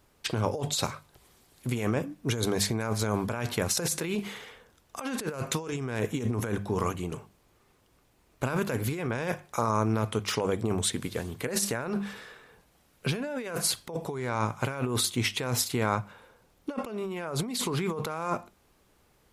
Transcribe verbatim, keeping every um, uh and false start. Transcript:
Otca. Vieme, že sme si navzájom bratia a sestry a že teda tvoríme jednu veľkú rodinu. Práve tak vieme, a na to človek nemusí byť ani kresťan, že naviac pokoja, radosti, šťastia, naplnenia zmyslu života